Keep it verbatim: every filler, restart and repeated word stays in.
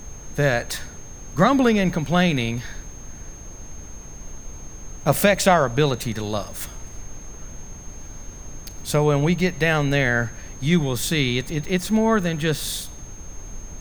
that grumbling and complaining affects our ability to love. So when we get down there, you will see it, it, it's more than just